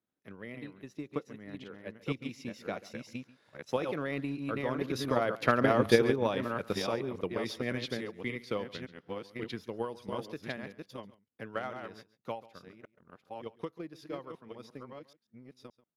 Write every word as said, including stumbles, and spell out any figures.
and Randy is the equipment manager at T P C Scottsdale. Blake and Randy are going to describe tournament of daily life at the site of the Waste Management Phoenix Open, which is the world's most attended and rowdiest golf tournament. You'll quickly discover from listening